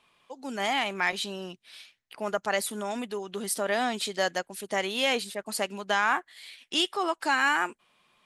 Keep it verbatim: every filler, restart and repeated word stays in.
logo, né? A imagem, quando aparece o nome do, do restaurante, da, da confeitaria, a gente já consegue mudar e colocar.